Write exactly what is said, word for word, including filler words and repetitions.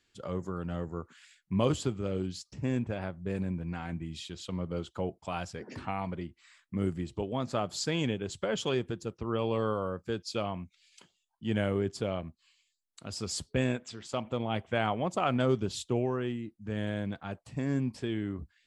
over and over. Most of those tend to have been in the nineties, just some of those cult classic comedy movies. But once I've seen it, especially if it's a thriller or if it's, um, you know, it's um, a suspense or something like that, once I know the story, then I tend to